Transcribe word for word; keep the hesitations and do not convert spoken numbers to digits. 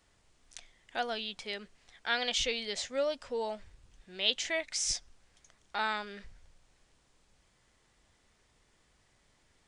Hello YouTube. I'm going to show you this really cool matrix. Um,